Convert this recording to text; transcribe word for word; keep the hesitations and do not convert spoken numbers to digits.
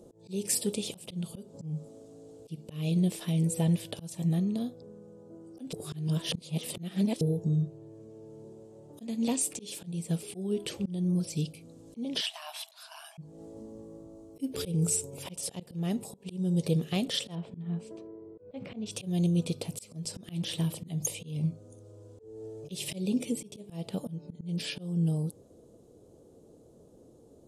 legst du dich auf den Rücken. Die Beine fallen sanft auseinander und oranwaschen helfen nach oben. Und dann lass dich von dieser wohltuenden Musik in den Schlaf tragen. Übrigens, falls du allgemein Probleme mit dem Einschlafen hast, dann kann ich dir meine Meditation zum Einschlafen empfehlen. Ich verlinke sie dir weiter unten in den Shownotes.